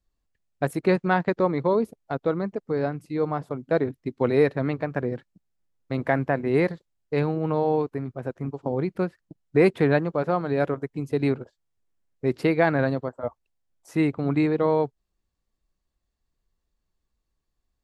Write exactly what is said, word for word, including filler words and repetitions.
Así que es más que todo mis hobbies actualmente pues han sido más solitarios, tipo leer. A mí me encanta leer. Me encanta leer. Es uno de mis pasatiempos favoritos. De hecho, el año pasado me leí alrededor de quince libros. Le eché gana el año pasado. Sí, como un libro.